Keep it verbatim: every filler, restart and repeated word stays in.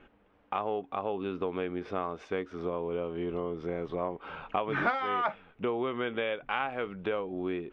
I hope I hope this don't make me sound sexist or whatever, you know what I'm saying? So I'm, I would just say the women that I have dealt with,